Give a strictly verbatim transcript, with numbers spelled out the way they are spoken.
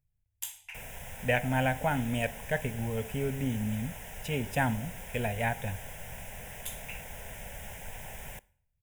Dek ma lakwang mit ka kiguro ki odi inyim ci icamo ki layata.